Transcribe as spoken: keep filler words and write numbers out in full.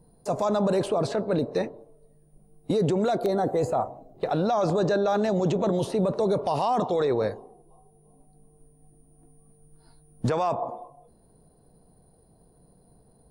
सफ़ा नंबर एक सौ अड़सठ पर लिखते हैं, ये जुमला कहना कैसा कि अल्लाह अज़्ज़ व जल्ला ने मुझ पर मुसीबतों के पहाड़ तोड़े हुए हैं। जवाब,